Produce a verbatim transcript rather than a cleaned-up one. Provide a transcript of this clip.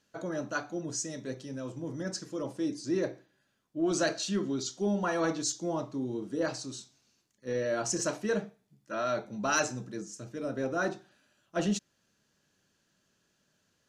Comentar, como sempre, aqui, né, os movimentos que foram feitos e os ativos com maior desconto versus é, a sexta-feira, tá, com base no preço da sexta-feira, na verdade. A gente